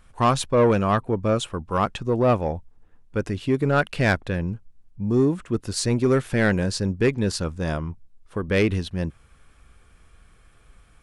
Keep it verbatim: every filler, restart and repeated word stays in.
Crossbow and arquebus were brought to the level, but the Huguenot captain, moved with the singular fairness and bigness of them, forbade his men